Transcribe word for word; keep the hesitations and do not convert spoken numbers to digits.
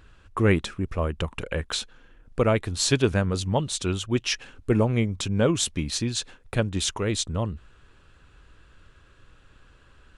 "Great," replied Doctor X, "but I consider them as monsters which, belonging to no species, can disgrace none."